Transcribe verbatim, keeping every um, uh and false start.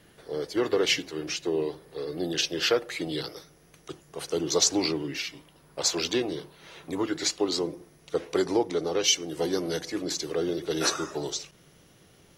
Твердо рассчитываем, что нынешний шаг Пхеньяна, повторю, заслуживающий осуждения, не будет использован как предлог для наращивания военной активности в районе Корейского полуострова.